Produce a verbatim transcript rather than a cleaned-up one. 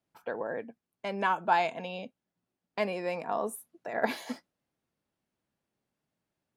afterward and not buy any anything else there.